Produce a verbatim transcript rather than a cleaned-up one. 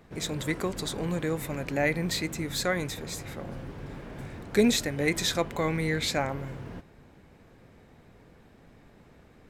is ontwikkeld als onderdeel van het Leiden City of Science Festival. Kunst en wetenschap komen hier samen.